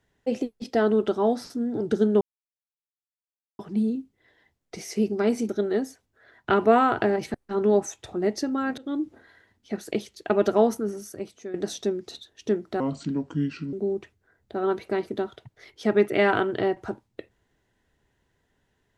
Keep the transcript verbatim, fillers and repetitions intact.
Tatsächlich da nur draußen und drin noch noch nie. Deswegen weiß ich drin ist. Aber, äh, ich war nur auf Toilette mal drin. Ich habe es echt aber draußen ist es echt schön. Das stimmt, stimmt. Da ist die Location gut. Daran habe ich gar nicht gedacht. Ich habe jetzt eher an, äh, Pa